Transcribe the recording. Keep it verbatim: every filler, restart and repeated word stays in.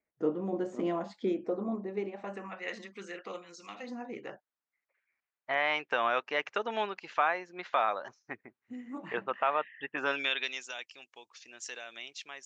Todo mundo, assim, eu acho que todo mundo deveria fazer uma viagem de cruzeiro pelo menos uma vez na vida. É, então, é o que é que todo mundo que faz me fala. Eu só estava precisando me organizar aqui um pouco financeiramente, mas